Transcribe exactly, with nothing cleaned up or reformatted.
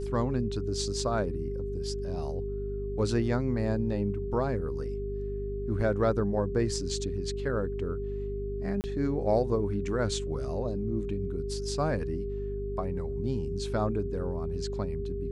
thrown into the society of this L was a young man named Brierly, who had rather more basis to his character, and who, although he dressed well and moved in good society, by no means founded thereon his claim to be